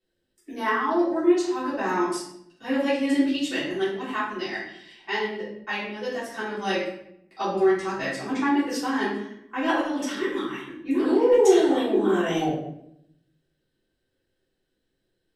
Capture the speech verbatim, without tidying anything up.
Now we're going to talk about kind of like his impeachment and like what happened there. And I know that that's kind of like a boring topic, so I'm gonna try and make this fun. I got like a little timeline. You know, I got a timeline.